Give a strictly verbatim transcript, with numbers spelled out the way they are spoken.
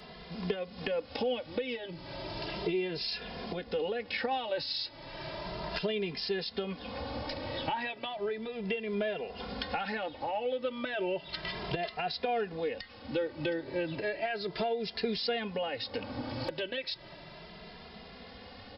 the, the point being is with the electrolysis cleaning system, I have not removed any metal. I have all of the metal that I started with, they're, they're, uh, as opposed to sandblasting. The next